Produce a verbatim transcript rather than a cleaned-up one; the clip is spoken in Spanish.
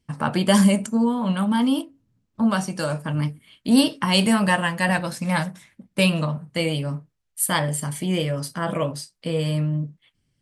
las papitas de tubo, unos maní, un vasito de Fernet. Y ahí tengo que arrancar a cocinar. Tengo, te digo, salsa, fideos, arroz, em,